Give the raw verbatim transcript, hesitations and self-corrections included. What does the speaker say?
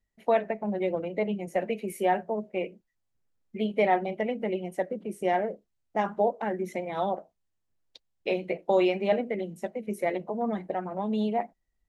fuerte cuando llegó la inteligencia artificial, porque literalmente la inteligencia artificial tapó al diseñador. Este, hoy en día la inteligencia artificial es como nuestra mano amiga